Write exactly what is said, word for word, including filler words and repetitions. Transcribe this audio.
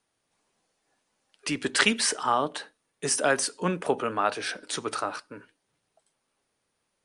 Die Betriebsart ist als unproblematisch zu betrachten.